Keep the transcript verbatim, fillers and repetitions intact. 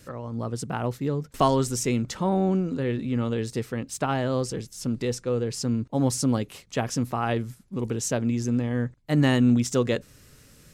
Earl and Love is a Battlefield. Follows the same tone. There, you know, there's different styles. There's some disco. There's some almost some like Jackson five, a little bit of seventies in there. And then we still get